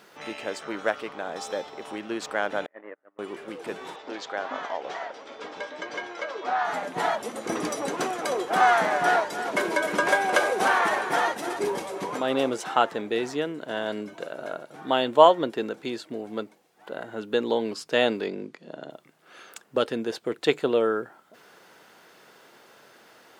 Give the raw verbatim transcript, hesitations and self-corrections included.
because we recognize that if we lose ground on any of them, we, we could lose ground on all of them. My name is Hatem Bezian, and uh, my involvement in the peace movement uh, has been long-standing, uh, but in this particular